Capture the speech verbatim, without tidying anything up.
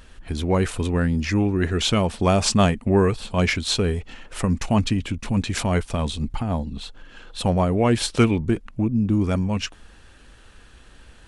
His wife was wearing jewelry herself last night worth, I should say, from twenty to twenty-five thousand pounds. So my wife's little bit wouldn't do them much